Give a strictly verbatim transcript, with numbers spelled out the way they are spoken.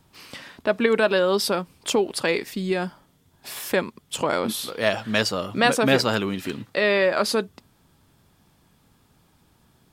Der blev der lavet så to, tre, fire, fem, tror jeg også. Ja, masser, masser, masser af Halloween-film. Øh, og så